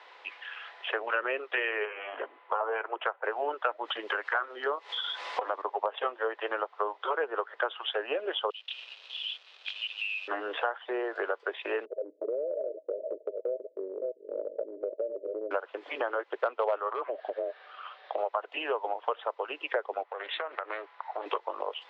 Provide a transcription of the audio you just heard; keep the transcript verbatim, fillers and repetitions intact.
Seguramente va a haber muchas preguntas, mucho intercambio por la preocupación que hoy tienen los productores de lo que está sucediendo y sobre el mensaje de la presidenta del P R O de la Argentina, ¿no? Que tanto valoramos como, como partido, como fuerza política, como coalición, también junto con los